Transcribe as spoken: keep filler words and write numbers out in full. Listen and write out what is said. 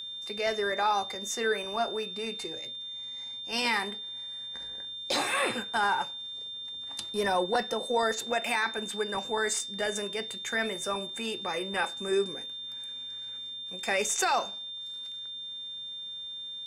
together at all, considering what we do to it. And, uh, you know, what the horse, what happens when the horse doesn't get to trim his own feet by enough movement. Okay, so